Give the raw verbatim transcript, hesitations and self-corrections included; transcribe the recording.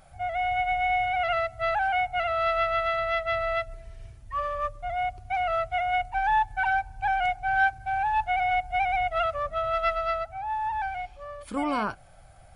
Frula